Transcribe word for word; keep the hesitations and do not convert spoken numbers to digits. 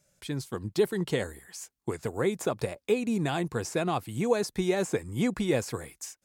Options from different carriers with rates up to eighty-nine percent off U S P S and U P S rates.